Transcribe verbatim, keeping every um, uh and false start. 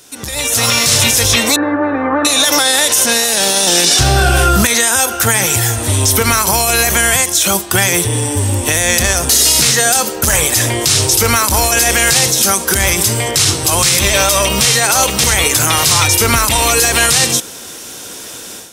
She said she really, really, really like my accent. Major upgrade, spend my whole life in retrograde. Yeah, major upgrade, spend my whole life in retrograde. Oh yeah, major upgrade, uh-huh. Spend my whole life in retrograde.